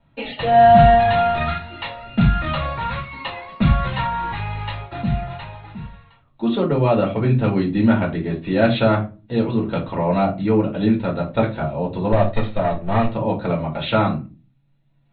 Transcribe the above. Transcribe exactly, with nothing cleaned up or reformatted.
kusoo dhawaada xubinta weydiimaha dhageystayaasha ee cudurka corona iyo warcelinta dhakhtarka oo toddobaad kasta aad maanta oo kala maqashaan